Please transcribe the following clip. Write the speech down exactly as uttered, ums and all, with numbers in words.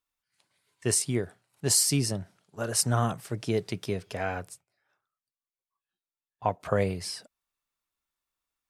this year, this season, let us not forget to give God our praise,